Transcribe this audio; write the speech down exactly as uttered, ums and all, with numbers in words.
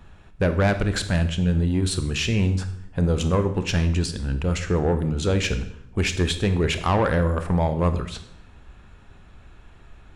That rapid expansion in the use of machines and those notable changes in industrial organization which distinguish our era from all others.